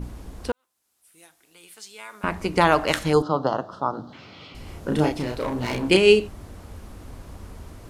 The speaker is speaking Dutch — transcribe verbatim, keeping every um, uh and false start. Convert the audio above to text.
Ja, levensjaar maakte ik daar ook echt heel veel werk van. Want toen had je het online date.